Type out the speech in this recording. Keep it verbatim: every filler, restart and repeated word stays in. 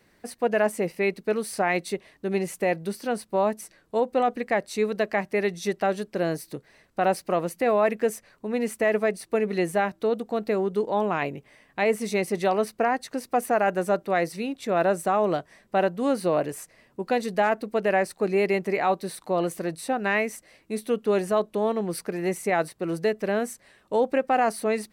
Isso poderá ser feito pelo site do Ministério dos Transportes ou pelo aplicativo da Carteira Digital de Trânsito. Para as provas teóricas, o Ministério vai disponibilizar todo o conteúdo online. A exigência de aulas práticas passará das atuais vinte horas aula para duas horas. O candidato poderá escolher entre autoescolas tradicionais, instrutores autônomos credenciados pelos DETRANS ou preparações